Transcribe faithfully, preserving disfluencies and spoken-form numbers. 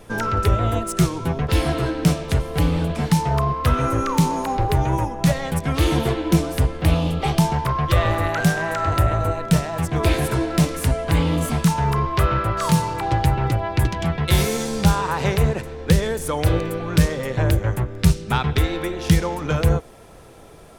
Only her, my baby, she don't love